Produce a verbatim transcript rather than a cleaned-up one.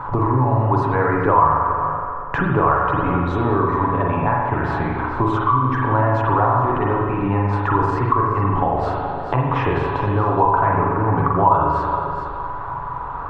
The room was very dark, too dark to be observed with any accuracy, so Scrooge glanced round it in obedience to a secret impulse, anxious to know what kind of room it was.